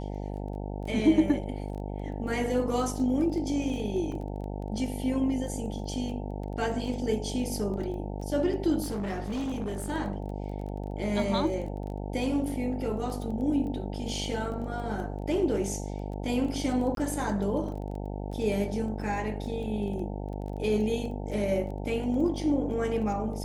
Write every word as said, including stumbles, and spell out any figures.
É, mas eu gosto muito de, de filmes assim que te fazem refletir sobre, sobre tudo, sobre a vida, sabe? É, uhum. Tem um filme que eu gosto muito que chama... Tem dois. Tem um que chama O Caçador, que é de um cara que ele é, tem um último, um animal,